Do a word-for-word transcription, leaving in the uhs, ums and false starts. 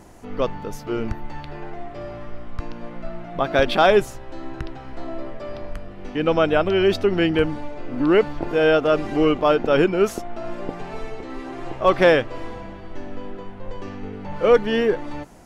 Gottes Willen. Mach keinen Scheiß. Geh nochmal in die andere Richtung wegen dem Grip, der ja dann wohl bald dahin ist. Okay. Irgendwie